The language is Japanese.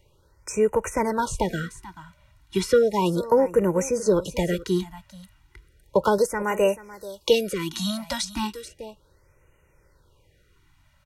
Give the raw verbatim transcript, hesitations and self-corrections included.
忠告されましたが、輸送外に多くのご支持をいただき、おかげさまで現在議員として